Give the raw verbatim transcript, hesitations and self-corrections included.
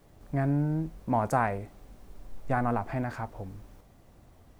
งั้นหมอจ่ายยานอนหลับให้นะครับผม